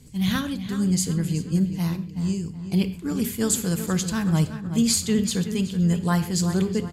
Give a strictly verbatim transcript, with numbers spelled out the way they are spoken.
And how did doing this interview impact you? And it really feels for the first time like these students are thinking that life is a little bit